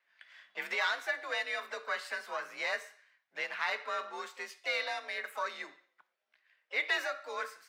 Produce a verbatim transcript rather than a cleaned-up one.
If the answer to any of the questions was yes, then HyperBoost is tailor-made for you. It is a course